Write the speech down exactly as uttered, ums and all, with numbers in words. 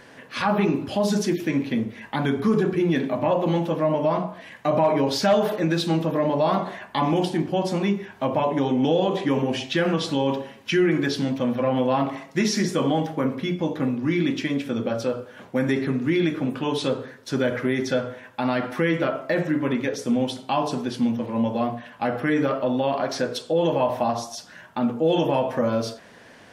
Having positive thinking and a good opinion about the month of Ramadan, about yourself in this month of Ramadan, and most importantly, about your Lord, your most generous Lord, during this month of Ramadan. This is the month when people can really change for the better, when they can really come closer to their Creator. And I pray that everybody gets the most out of this month of Ramadan. I pray that Allah accepts all of our fasts and all of our prayers.